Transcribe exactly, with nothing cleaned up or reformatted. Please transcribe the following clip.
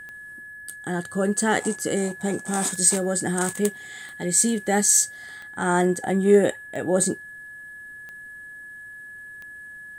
and I'd contacted uh, Pink Parcel to say I wasn't happy. I received this and I knew it wasn't